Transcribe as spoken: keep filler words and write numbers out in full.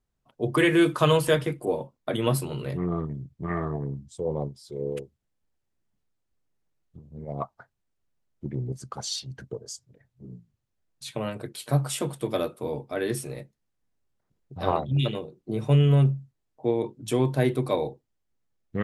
遅れる可能性は結構ありますもんね。うん、うん、そうなんですよ。これが、日々難しいところですね。うん、しかもなんか企画職とかだと、あれですね。あの、はい。今の日本のこう状態とかを、う